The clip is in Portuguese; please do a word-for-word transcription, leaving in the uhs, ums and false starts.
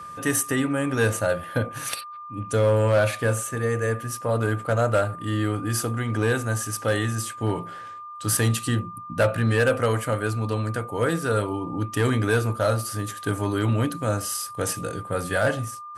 testei o meu inglês, sabe? Então, eu acho que essa seria a ideia principal de eu ir pro Canadá. E, o- e sobre o inglês nesses países, tipo, tu sente que da primeira pra última vez mudou muita coisa? O, o teu inglês, no caso, tu sente que tu evoluiu muito com as, com as, cida- com as viagens?